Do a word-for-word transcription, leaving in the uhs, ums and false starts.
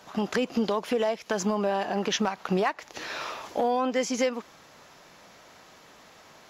Am dritten Tag vielleicht, dass man mal einen Geschmack merkt. Und es ist einfach